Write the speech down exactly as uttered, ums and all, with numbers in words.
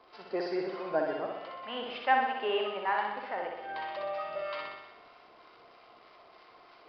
తీసుకుందాం చెప్పు. మీ ఇష్టం, మీకు ఏం తినాలనిపిస్తుంది.